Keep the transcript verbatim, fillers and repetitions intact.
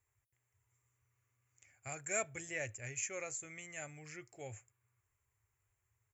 ага блядь а еще раз у меня мужиков